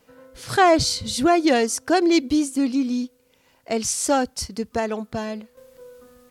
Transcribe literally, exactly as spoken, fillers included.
fraîche, joyeuse comme les bises de Lily, elle saute de pâle en pâle.